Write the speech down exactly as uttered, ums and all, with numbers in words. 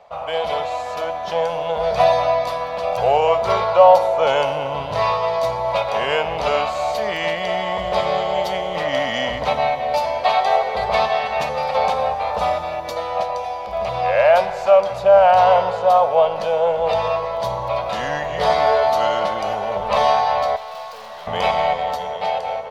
Been a searching for the dolphin in the sea. And sometimes I wonder, do you ever